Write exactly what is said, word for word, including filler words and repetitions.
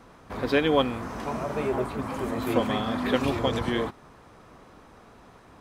Has anyone, from a criminal point of view,